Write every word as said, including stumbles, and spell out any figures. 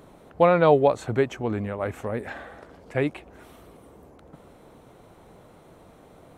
Want to know what's habitual in your life, right? Take